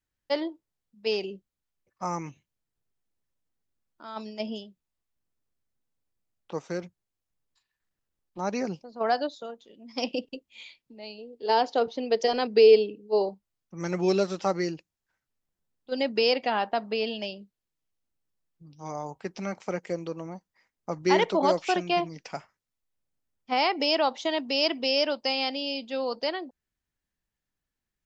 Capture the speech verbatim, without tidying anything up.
Bell. Bell. आम। आम नहीं। तो फिर नारियल। तो थोड़ा तो सोच। नहीं। नहीं, लास्ट ऑप्शन बचा ना, बेल वो। तो मैंने बोला तो था बेल। तूने बेर कहा था, बेल नहीं। वाह, कितना फर्क है इन दोनों में। अब बेल अरे तो कोई बहुत फर्क ऑप्शन भी है। नहीं था। है, बेर ऑप्शन है। बेर बेर होते हैं, यानी जो होते हैं ना,